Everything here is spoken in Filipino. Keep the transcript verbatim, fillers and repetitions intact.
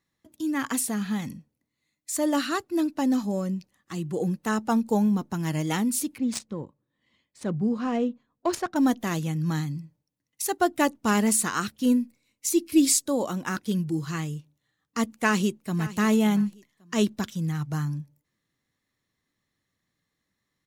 at inaasahan. Sa lahat ng panahon ay buong tapang kong mapangaralan si Kristo, sa buhay o sa kamatayan man. Sapagkat para sa akin, si Kristo ang aking buhay, at kahit kamatayan ay pakinabang.